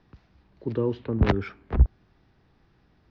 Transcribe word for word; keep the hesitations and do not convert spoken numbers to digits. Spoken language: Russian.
куда установишь